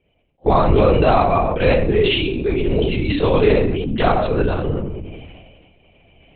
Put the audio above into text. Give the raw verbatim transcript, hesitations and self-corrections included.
quando andava a prendere cinque minuti di sole in piazza della